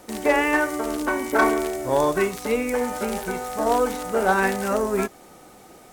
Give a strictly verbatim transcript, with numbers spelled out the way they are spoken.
again. For they say you'll teach his faults, but I know he